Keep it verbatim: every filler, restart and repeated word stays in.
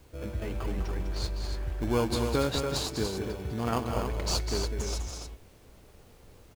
and Acorn Drinks, the world's first distilled non-alcoholic spirits.